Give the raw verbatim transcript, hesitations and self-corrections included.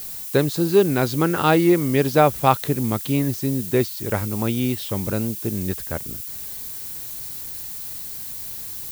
تٔمۍ سٕنٛزِ نظمن آیہِ مرزا فاخر مکین سٕنٛدِ دٔسۍ رہنُمٲیی سوٚمبرن تہٕ نِتھ کرنہٕ۔